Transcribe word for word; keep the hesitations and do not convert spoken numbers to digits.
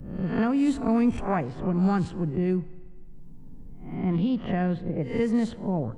No use going twice when once would do. And he chose to get business forward.